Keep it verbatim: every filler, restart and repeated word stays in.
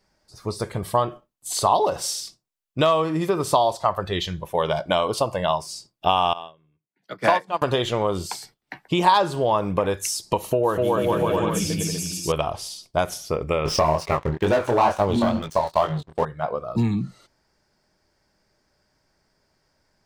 was to confront Solace. No, he did the Solace confrontation before that. No, it was something else. Um, okay. Solace confrontation was... He has one, but it's before, before he was with us. That's uh, the Solace confrontation. Because that's the last time we saw him in Solace talking was before he met with us. Mm.